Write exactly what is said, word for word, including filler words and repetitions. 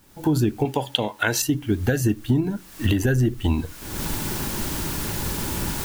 Composés comportant un cycle d'azépine, les azépines.